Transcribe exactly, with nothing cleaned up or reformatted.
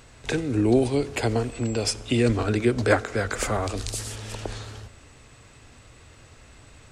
Lore kann man in das ehemalige Bergwerk fahren.